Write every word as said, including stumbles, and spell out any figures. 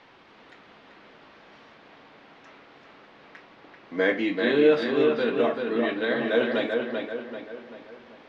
Maybe, maybe just a little bit of dark fruit in there. Those make, those make, those make, those make.